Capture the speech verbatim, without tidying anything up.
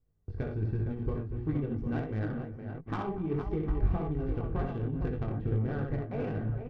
discusses his new book, Freedom's Nightmare, how he escaped communist oppression to come to America, and